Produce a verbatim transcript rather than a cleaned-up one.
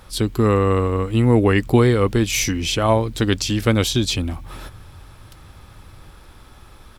这个因为违规而被取消这个积分的事情啊。